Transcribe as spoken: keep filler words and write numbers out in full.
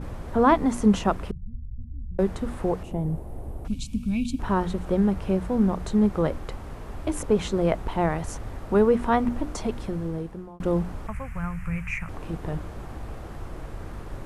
Politeness in shopkeeping is the road to fortune, which the greater part of them are careful not to neglect, especially at Paris, where we find particularly the model of a well-bred shopkeeper.